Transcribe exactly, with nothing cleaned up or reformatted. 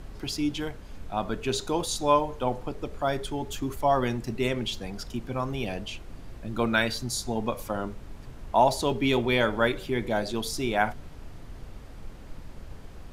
procedure, uh, but just go slow. Don't put the pry tool too far in to damage things. Keep it on the edge and go nice and slow but firm. Also be aware right here, guys, you'll see after